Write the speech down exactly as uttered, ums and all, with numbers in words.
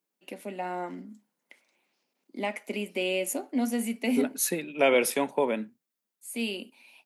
que fue la, la actriz de eso. No sé si te... La, sí, la versión joven. Sí,